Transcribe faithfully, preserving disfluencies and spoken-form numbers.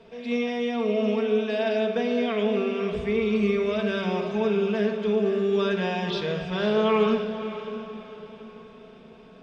يوم لا بيع فيه ولا خلة ولا شفاعة